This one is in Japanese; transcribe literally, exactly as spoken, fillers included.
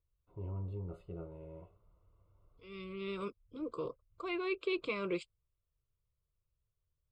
日本人が好きだね。えー、なんか、海外経験ある人